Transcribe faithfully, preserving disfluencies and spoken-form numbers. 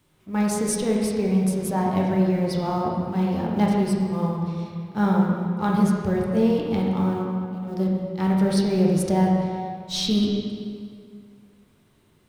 My sister experiences that every year as well. My uh, nephew's mom, um, on his birthday and on you know, the anniversary of his death, she